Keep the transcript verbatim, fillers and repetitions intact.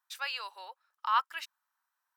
विश्वयोः आकृष्ट